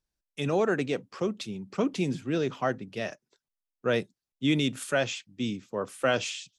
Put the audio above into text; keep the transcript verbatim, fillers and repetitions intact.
in order to get protein, protein's really hard to get, right? You need fresh beef or fresh